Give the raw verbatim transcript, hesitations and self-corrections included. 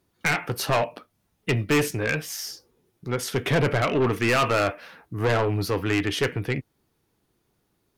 at the top in business, let's forget about all of the other realms of leadership and think